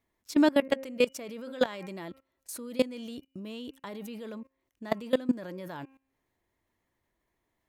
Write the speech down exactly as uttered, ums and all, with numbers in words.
പശ്ചിമഘട്ടത്തിന്റെ ചരിവുകളായതിനാൽ Suryanelli, May അരുവികളും നദികളും നിറഞ്ഞതാണ്.